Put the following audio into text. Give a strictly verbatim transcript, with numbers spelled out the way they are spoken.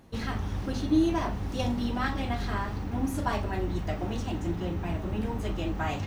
นี่ค่ะคุยที่นี่แบบเตียงดีมากเลยนะคะนุ่มสบายกำลังดีแต่ก็ไม่แข็งจนเกินไปแล้วก็ไม่นุ่มจนเกินไป